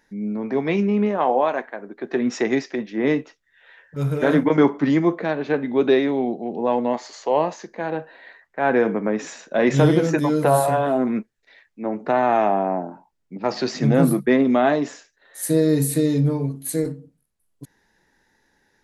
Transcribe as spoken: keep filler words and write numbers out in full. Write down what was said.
Não deu nem, nem meia hora, cara, do que eu encerrei o expediente. Já Aham. ligou meu primo, cara, já ligou daí o, o- lá o nosso sócio, cara. Caramba, mas aí sabe quando Meu você não Deus do céu. tá, não tá Não raciocinando cons- bem mais? Você, você não, você